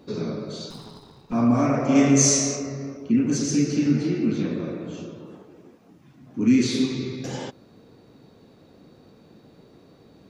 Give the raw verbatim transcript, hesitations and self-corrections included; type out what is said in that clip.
Amar aqueles que nunca se sentiram dignos de amar. Por isso,